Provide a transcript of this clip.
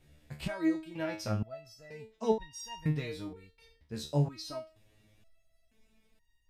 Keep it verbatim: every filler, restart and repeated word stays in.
Karaoke nights on Wednesday, open seven days a week. There's always something.